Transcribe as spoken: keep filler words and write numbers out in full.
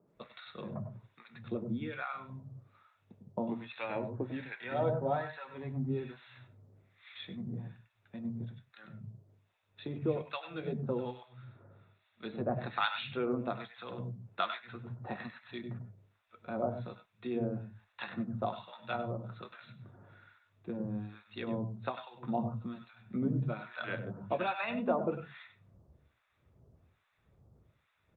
so mit Klavier auch. Und bist du da ausprobiert? Ja, ich weiss, aber irgendwie das ist irgendwie weniger. Ja. Es ist so, Donner wird so, es hat auch kein Fenster und da wird so, da wird so das Technikzeug, äh, so die Technik-Sachen und auch so das, die, die, die Sachen, die gemacht werden, müssen werden. Aber auch wenn, aber